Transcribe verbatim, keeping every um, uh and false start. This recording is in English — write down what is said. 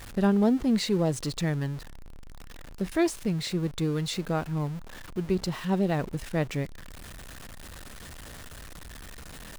But on one thing she was determined. The first thing she would do when she got home would be to have it out with Frederick.